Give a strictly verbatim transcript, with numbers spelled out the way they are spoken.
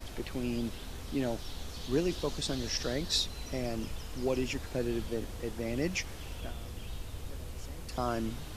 between, you know, really focus on your strengths and what is your competitive advantage. Uh, but at the same time,